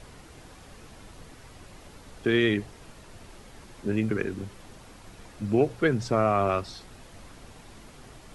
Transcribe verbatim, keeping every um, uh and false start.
Sí, es increíble. ¿Vos pensás